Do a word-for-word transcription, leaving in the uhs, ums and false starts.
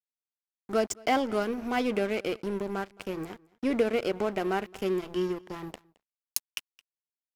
Got Elgon mayudore e Imbo mar Kenya, yudore e border mar Kenya gi Uganda.